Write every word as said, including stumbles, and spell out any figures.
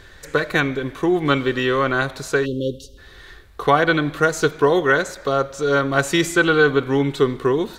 backend improvement video, and I have to say you made quite an impressive progress, but um, I see still a little bit room to improve.